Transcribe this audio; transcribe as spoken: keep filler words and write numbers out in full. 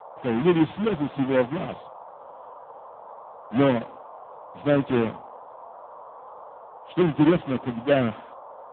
Появились слезы с его глаз. Но, знаете, что интересно, когда